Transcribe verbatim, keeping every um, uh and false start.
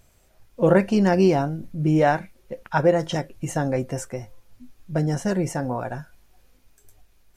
Horrekin agian, bihar, aberatsak izan gaitezke, baina zer izango gara?